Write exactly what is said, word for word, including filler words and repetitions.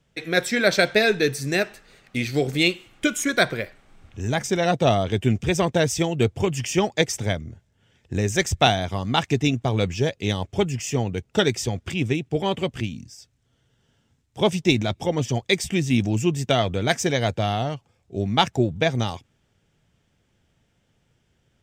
Avec Mathieu Lachapelle de Dinette et je vous reviens tout de suite après. L'accélérateur est une présentation de Production Extrême. Les experts en marketing par l'objet et en production de collections privées pour entreprises. Profitez de la promotion exclusive aux auditeurs de l'accélérateur au Marco Bernard.